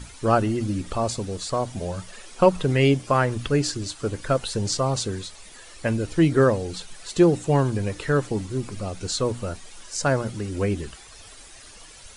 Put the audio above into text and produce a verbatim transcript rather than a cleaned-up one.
Roddy, the possible sophomore, helped to make fine places for the cups and saucers, and the three girls, still formed in a careful group about the sofa, silently waited.